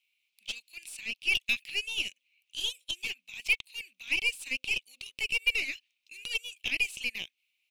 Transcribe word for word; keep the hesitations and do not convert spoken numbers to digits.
ᱡᱚᱠᱷᱚᱱ ᱥᱟᱭᱠᱮᱞ ᱟᱹᱠᱷᱨᱤᱧᱤᱭᱟᱹ ᱤᱧ ᱤᱧᱟᱹᱜ ᱵᱟᱡᱮᱴ ᱠᱷᱚᱱ ᱵᱟᱭᱨᱮ ᱥᱟᱭᱠᱮᱞ ᱩᱫᱩᱜ ᱛᱮᱜᱮ ᱢᱮᱱᱟᱭᱟ ᱩᱱᱫᱚ ᱤᱧᱤᱧ ᱟᱹᱲᱤᱥ ᱞᱮᱱᱟ ᱾